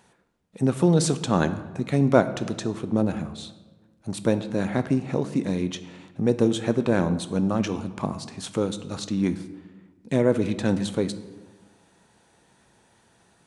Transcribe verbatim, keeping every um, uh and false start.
In the fullness of time, they came back to the Tilford Manor House, and spent their happy, healthy age amid those heather downs where Nigel had passed his first lusty youth, ere ever he turned his face